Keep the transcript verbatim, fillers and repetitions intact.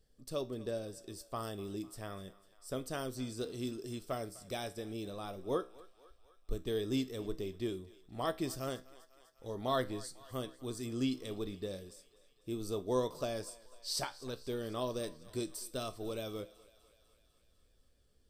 Tobin does is find elite talent. Sometimes he's he he finds guys that need a lot of work, but they're elite at what they do. Marcus Hunt, or Marcus Hunt, was elite at what he does. He was a world-class shot lifter and all that good stuff or whatever.